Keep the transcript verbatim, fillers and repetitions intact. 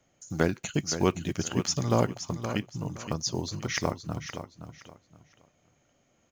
Weltkriegs wurden die Betriebsanlagen von Briten und Franzosen beschlagnahmt.